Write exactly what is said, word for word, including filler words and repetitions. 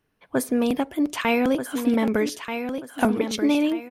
was made up entirely of members entirely originating